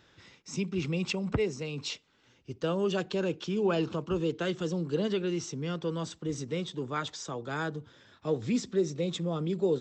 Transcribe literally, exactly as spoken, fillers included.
simplesmente é um presente. Então eu já quero aqui, Wellington, aproveitar e fazer um grande agradecimento ao nosso presidente do Vasco Salgado, ao vice-presidente, meu amigo